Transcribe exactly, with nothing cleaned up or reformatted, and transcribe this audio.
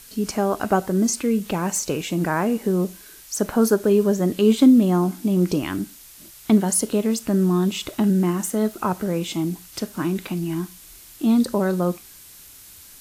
detail about the mystery gas station guy who supposedly was an Asian male named Dan. Investigators then launched a massive operation to find Kenya and or locate.